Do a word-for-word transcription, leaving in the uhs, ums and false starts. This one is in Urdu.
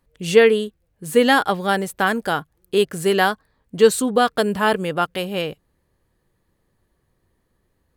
ژڑی ضلع افغانستان کا ایک ضلع جو صوبہ قندھار میں واقع ہے۔